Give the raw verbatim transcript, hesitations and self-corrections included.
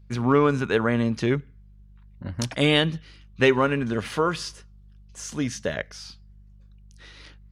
these ruins that they ran into. Mm-hmm. And they run into their first Sleestaks.